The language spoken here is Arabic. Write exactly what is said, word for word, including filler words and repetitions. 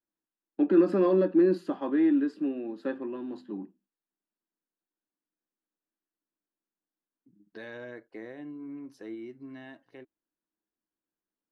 ممكن مثلا اقول لك مين الصحابي اللي اسمه سيف الله المسلول. ده كان سيدنا خالد.